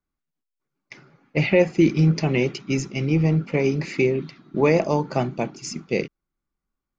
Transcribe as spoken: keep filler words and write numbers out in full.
A healthy Internet is an even playing field where all can participate.